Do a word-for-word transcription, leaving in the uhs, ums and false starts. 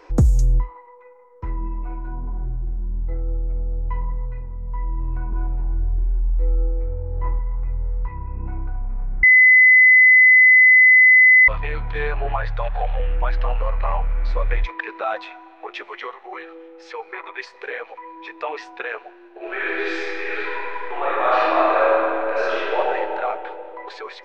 Meio termo, mas tão comum, mas tão normal. Sua mediocridade, motivo de orgulho. Seu medo do extremo, de tão extremo. O medo de ser uma imagem padrão, essa de moda retrata o seu